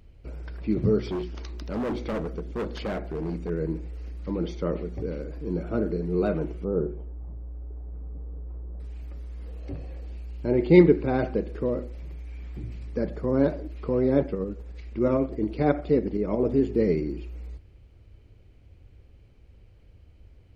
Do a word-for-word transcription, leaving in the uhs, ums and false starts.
A few verses. I'm going to start with the fourth chapter in Ether, and I'm going to start with uh, in the one hundred eleventh verse. And it came to pass that Cor- that Cor- Coriantor dwelt in captivity all of his days,